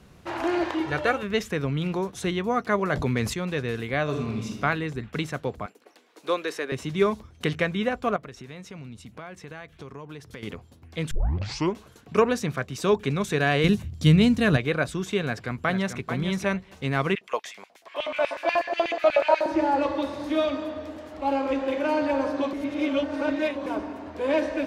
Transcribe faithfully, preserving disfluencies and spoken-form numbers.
La tarde de este domingo se llevó a cabo la convención de delegados municipales del P R I Zapopan, donde se decidió que el candidato a la presidencia municipal será Héctor Robles Peiro. En su discurso, Robles enfatizó que no será él quien entre a la guerra sucia en las campañas, las campañas que comienzan en abril próximo. Con respeto y tolerancia a la oposición para reintegrarle a las constituciones de este